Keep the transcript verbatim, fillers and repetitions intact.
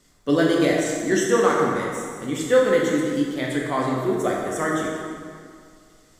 But let me guess, you're still not convinced, and you're still going to choose to eat cancer-causing foods like this, aren't you?